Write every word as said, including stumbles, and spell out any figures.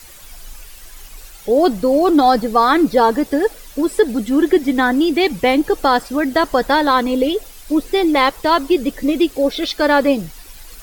ओह् दो नौजवान जागत उस बजुर्ग जनानी दे बैंक पासवर्ड दा पता लाने लेई उसदे लैपटाप गी दिक्खने दी कोशश करा दे न।